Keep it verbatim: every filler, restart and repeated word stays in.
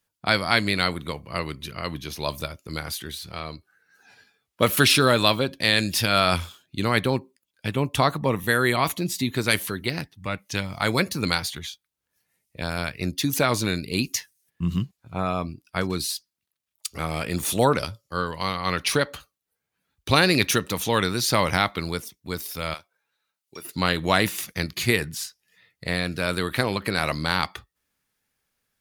I, I mean, I would go, I would, I would just love that, the Masters. Um, but for sure, I love it. And, uh, you know, I don't, I don't talk about it very often, Steve, because I forget, but uh, I went to the Masters uh, in two thousand eight. Mm-hmm. Um, I was uh, in Florida or on, on a trip, planning a trip to Florida. This is how it happened with, with, uh, with my wife and kids. And uh, they were kind of looking at a map.